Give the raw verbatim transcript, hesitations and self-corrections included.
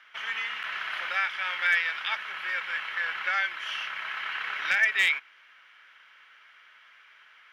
Vandaag gaan wij een achtenveertig duims leiding